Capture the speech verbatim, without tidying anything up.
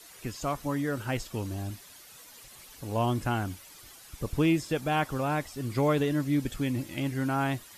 his sophomore year in high school, man. A long time. But please sit back, relax, enjoy the interview between Andrew and I.